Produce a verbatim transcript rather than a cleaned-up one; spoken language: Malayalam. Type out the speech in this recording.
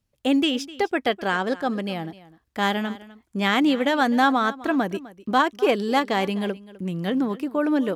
എന്റെ ഇഷ്ടപ്പെട്ട ട്രാവൽ കമ്പനിയാണ്, കാരണം ഞാൻ ഇവിടെ വന്നാ മാത്രം മതി, ബാക്കി എല്ലാ കാര്യങ്ങളും നിങ്ങൾ നോക്കിക്കോളുമല്ലോ.